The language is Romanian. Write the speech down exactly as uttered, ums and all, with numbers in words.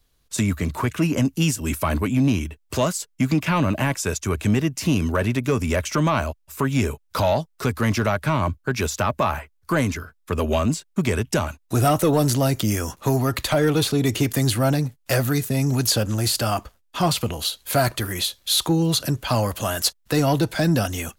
so you can quickly and easily find what you need. Plus, you can count on access to a committed team ready to go the extra mile for you. Call, click Grainger dot com, or just stop by. Grainger, for the ones who get it done. Without the ones like you, who work tirelessly to keep things running, everything would suddenly stop. Hospitals, factories, schools, and power plants, they all depend on you.